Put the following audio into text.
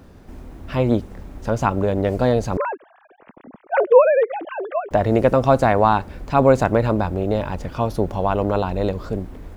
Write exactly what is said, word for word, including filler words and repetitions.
ให้อีกทั้งสามเดือนยังก็ยังสามารถแต่ทีนี้ก็ต้องเข้าใจว่าถ้าบริษัทไม่ทำแบบนี้เนี่ยอาจจะเข้าสู่ภาวะล้มละลายได้เร็วขึ้น